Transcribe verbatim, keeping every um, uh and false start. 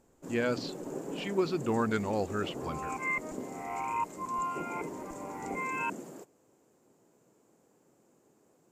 Yes, she was adorned in all her splendor.